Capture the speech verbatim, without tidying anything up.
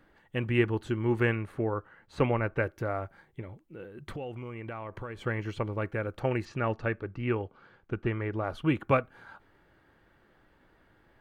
and be able to move in for someone at that, uh, you know, twelve million dollars price range or something like that, a Tony Snell type of deal that they made last week. But